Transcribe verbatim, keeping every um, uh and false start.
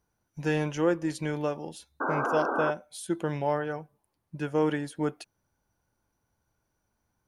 They enjoyed these new levels, and thought that "Super Mario" devotees would too.